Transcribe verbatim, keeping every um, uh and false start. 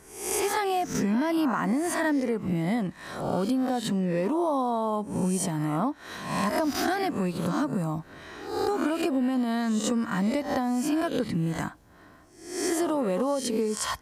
세상에 불만이 많은 사람들을 보면 어딘가 좀 외로워 보이지 않아요? 약간 불안해 보이기도 하고요. 또 그렇게 보면은 좀 안 됐다는 생각도 듭니다. 스스로 외로워지길